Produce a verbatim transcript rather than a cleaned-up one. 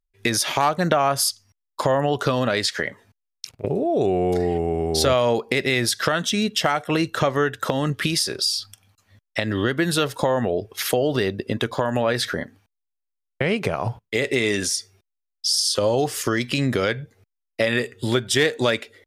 is Haagen-Dazs caramel cone ice cream. Oh. So it is crunchy, chocolatey covered cone pieces and ribbons of caramel folded into caramel ice cream. There you go. It is so freaking good. And it legit, like,